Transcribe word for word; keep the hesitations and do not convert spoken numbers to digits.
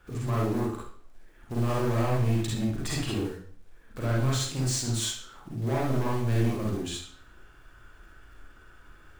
of my work will not allow me to be particular, but I must instance one among many others.